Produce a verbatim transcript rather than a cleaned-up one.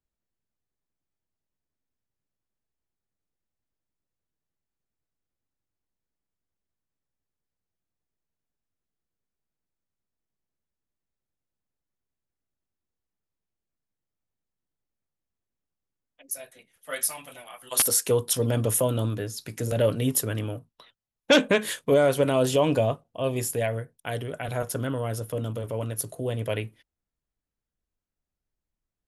Exactly. For example, now I've lost the skill to remember phone numbers because I don't need to anymore. Whereas when I was younger, obviously I I'd I'd have to memorize a phone number if I wanted to call anybody.